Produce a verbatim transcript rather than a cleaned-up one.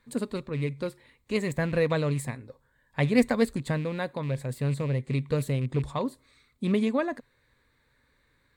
muchos otros proyectos que se están revalorizando. Ayer estaba escuchando una conversación sobre criptos en Clubhouse y me llegó a la